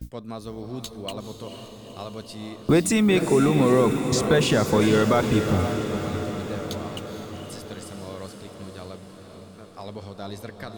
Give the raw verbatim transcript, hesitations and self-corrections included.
Podmazovú hudbu, alebo to, alebo ti... Wetin make Olumorok special for Yoruba people? Cez ktorý sa mohol rozkliknúť, alebo, alebo ho dali zrkadlo.